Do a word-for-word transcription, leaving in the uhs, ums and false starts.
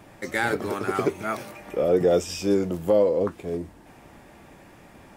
I gotta go on the album now. Oh, I got some shit in the vault. Okay.